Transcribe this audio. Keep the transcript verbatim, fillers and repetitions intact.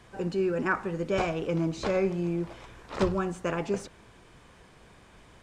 and do an outfit of the day and then show you the ones that I just